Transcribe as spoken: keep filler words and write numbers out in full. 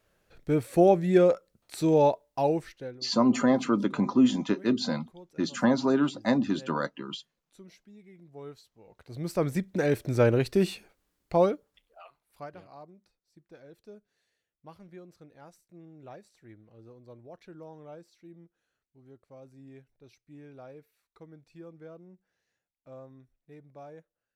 Bevor wir zur Aufstellung Some transferred the conclusion to Ibsen, his translators and his directors. Zum Spiel gegen Wolfsburg. Das müsste am siebten elften sein, richtig, Paul? Ja. Freitagabend, siebter elfter machen wir unseren ersten Livestream, also unseren Watch-Along-Livestream, wo wir quasi das Spiel live kommentieren werden, ähm, nebenbei.